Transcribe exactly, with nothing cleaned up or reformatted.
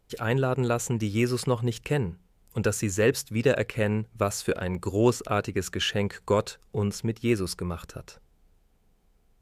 einladen lassen, die Jesus noch nicht kennen, und dass sie selbst wiedererkennen, was für ein großartiges Geschenk Gott uns mit Jesus gemacht hat.